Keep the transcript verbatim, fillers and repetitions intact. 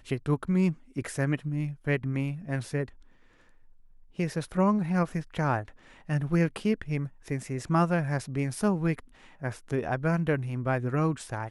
She took me, examined me, fed me, and said, "He is a strong, healthy child, and we'll keep him since his mother has been so wicked as to abandon him by the roadside.